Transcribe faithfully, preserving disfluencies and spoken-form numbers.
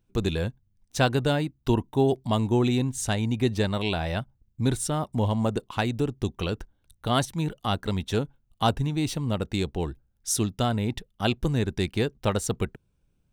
നാൽപ്പതില് Chagatai Turco Mongolian സൈനിക ജനറലായ മിർസ മുഹമ്മദ് ഹൈദർ ദുഗ്ലത്ത്, കാശ്മീർ ആക്രമിച്ച് അധിനിവേശം നടത്തിയപ്പോൾ സുൽത്താനേറ്റ് അല്പനേരത്തേക്ക് തടസ്സപ്പെട്ടു.